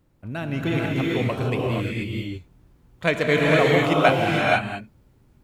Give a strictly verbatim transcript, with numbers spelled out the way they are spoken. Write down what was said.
หน้านี้ก็ยังเห็นทำตัวปกติดีใครจะไปรู้เราคงคิดแบบนั้น